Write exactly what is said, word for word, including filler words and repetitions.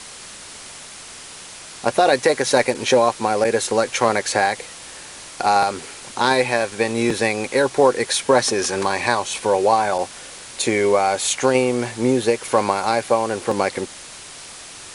I thought I'd take a second and show off my latest electronics hack. Um, I have been using Airport Expresses in my house for a while to uh, stream music from my iPhone and from my computer